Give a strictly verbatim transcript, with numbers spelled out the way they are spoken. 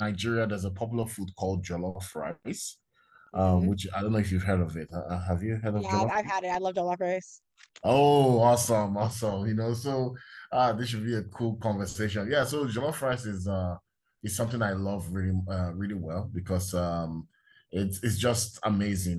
Nigeria, there's a popular food called jollof rice, um, mm-hmm. which I don't know if you've heard of it. Uh, have you heard of yeah, jollof? I've had it. I love jollof rice. Oh, awesome, awesome. You know, so uh, this should be a cool conversation. Yeah, so jollof rice is uh is something I love really uh, really well because um it's it's just amazing.